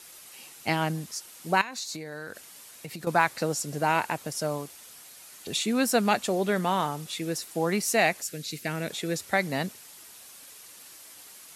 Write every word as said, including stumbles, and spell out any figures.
And last year, if you go back to listen to that episode, she was a much older mom. She was forty-six when she found out she was pregnant.